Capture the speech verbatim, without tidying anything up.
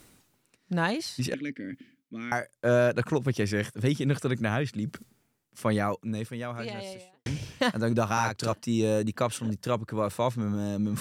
Nice. Die is echt lekker. Maar uh, dat klopt wat jij zegt. Weet je nog dat ik naar huis liep? Van jou, nee, van jouw huis ja, naar het station. Ja, ja. En dan dacht ik, ah, ik trap die, uh, die kapsel, die trap ik er wel even af met mijn